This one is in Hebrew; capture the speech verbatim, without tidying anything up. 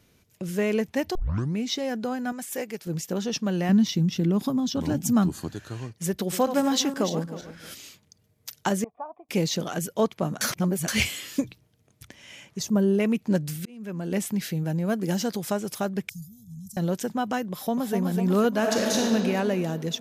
ולתת אותו מי שידו אינה משגת, ומסתבר שיש מלא אנשים שלא יכולים להרשות לעצמם. תרופות יקרות. זה תרופות במה שקרות. אז יצרתי קשר, אז עוד פעם, יש מלא מתנדבים ומלא סניפים, ואני אומרת, בגלל שהתרופה הזאת צריכה להיות בקירור, אני לא יוצאת מהבית בחום הזה, אם אני לא יודעת שאיך שאני מגיעה ליד, יש